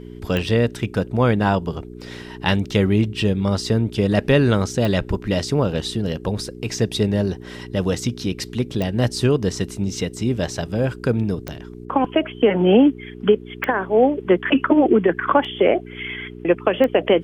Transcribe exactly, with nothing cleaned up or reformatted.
Projet Tricote-moi un arbre. Anne Kerridge mentionne que l'appel lancé à la population a reçu une réponse exceptionnelle. La voici qui explique la nature de cette initiative à saveur communautaire. Confectionner des petits carreaux de tricot ou de crochet. Le projet s'appelle